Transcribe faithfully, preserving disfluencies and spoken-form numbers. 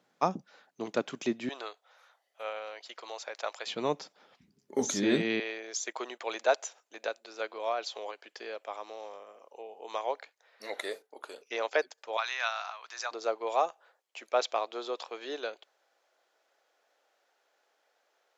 Donc tu as toutes les dunes euh, qui commencent à être impressionnantes. Ok. C'est, c'est connu pour les dattes. Les dattes de Zagora, elles sont réputées apparemment euh, au, au Maroc. Ok, ok. Et en fait, pour aller à, au désert de Zagora, tu passes par deux autres villes.